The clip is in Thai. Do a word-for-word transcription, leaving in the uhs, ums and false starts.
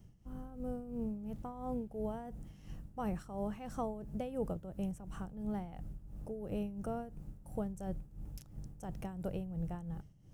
ว่ามึงไม่ต้องกูว่าปล่อยเขาให้เขาได้อยู่กับตัวเองสักพักนึงแหละกูเองก็ควรจะจัดการตัวเองเหมือนกันอะ